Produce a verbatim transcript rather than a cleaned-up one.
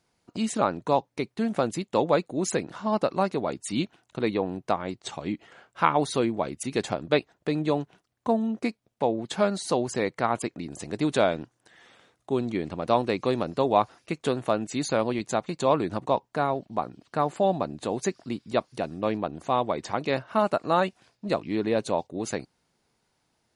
伊斯蘭國極端分子搗毀古城哈特拉嘅遺址，佢哋用大錘敲碎遺址嘅牆壁，並用攻擊步槍掃射價值連城嘅雕像。官員同埋當地居民都話，激進分子上個月襲擊咗聯合國教民教科文組織列入人類文化遺產嘅哈特拉。由於呢一座古城